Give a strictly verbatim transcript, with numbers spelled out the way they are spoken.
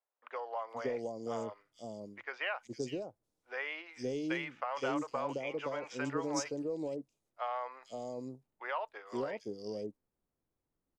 go a long way. Go a long way. Um, um, because yeah, because yeah, they they, they found they out found about out Angelman about syndrome, Angelman like, syndrome, like um, um, we all do. We like, all do. Like